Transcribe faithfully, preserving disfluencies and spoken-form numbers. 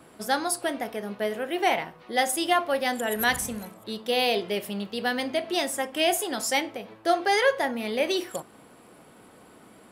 Nos damos cuenta que don Pedro Rivera la sigue apoyando al máximo y que él definitivamente piensa que es inocente. Don Pedro también le dijo